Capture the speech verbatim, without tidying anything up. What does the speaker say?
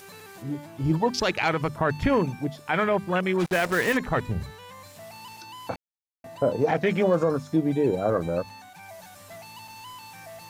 he looks like out of a cartoon, which I don't know if Lemmy was ever in a cartoon. Uh, yeah, I think he was on a Scooby-Doo. I don't know.